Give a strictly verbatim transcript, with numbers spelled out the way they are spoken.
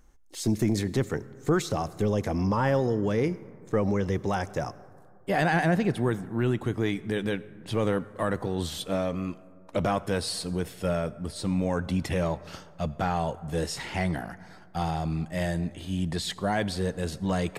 some things are different. First off, they're like a mile away from where they blacked out. Yeah, and I, and I think it's worth really quickly, there, there are some other articles um, about this with uh, with some more detail about this hangar. Um, and he describes it as like